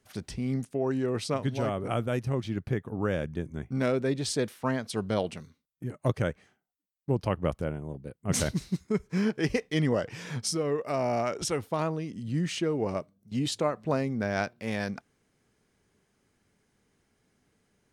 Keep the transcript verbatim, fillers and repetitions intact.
the team for you or something. Good job. Like uh, they told you to pick red, didn't they? No, they just said France or Belgium. Yeah. Okay. We'll talk about that in a little bit. Okay. Anyway, so uh, so finally you show up, you start playing that, and